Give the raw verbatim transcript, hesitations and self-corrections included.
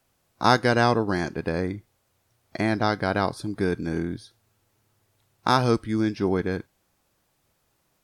I got out a rant today, and I got out some good news. I hope you enjoyed it.